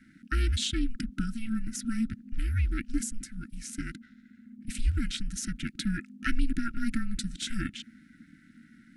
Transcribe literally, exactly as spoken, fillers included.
I am ashamed to bother you in this way, but Mary won't listen to what you said. If you mentioned the subject to her, I mean about my going to the church,